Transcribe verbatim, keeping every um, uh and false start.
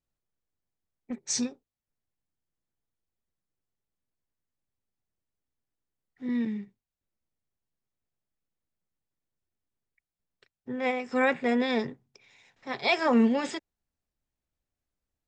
그치? 음. 근데 그럴 때는 그냥 애가 울고 있을